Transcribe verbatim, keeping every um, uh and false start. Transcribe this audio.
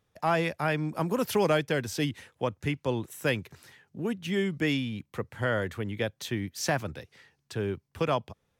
I, I'm I'm going to throw it out there to see what people think. Would you be prepared when you get to seventy to put up